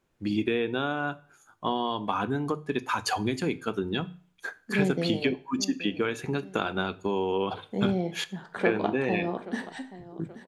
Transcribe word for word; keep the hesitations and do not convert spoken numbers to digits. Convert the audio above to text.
미래나 어 많은 것들이 다 정해져 있거든요. 그래서 비교 네네. 굳이 비교할 생각도 안 하고 예. 아 그럴 것 그런데 같아요.